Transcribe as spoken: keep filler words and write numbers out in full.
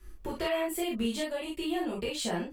पुतळ्यांचे बीजगणितीय नोटेशन